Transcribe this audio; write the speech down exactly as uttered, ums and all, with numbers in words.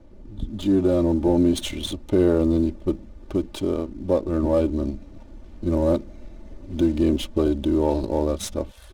Jeer down on Bouwmeester as a pair, and then you put put uh, Butler and Weidman, you know what, do games played, do all all that stuff.